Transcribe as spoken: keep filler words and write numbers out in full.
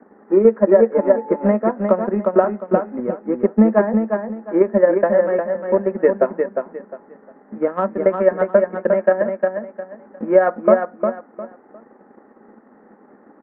एक हजार कितने का कंक्रीट ब्लॉक ब्लॉक लिया, ये कितने का है, एक हजार का है, मैं इसको लिख देता हूँ। यहाँ से लेके यहाँ तक कितने का है, ये आपका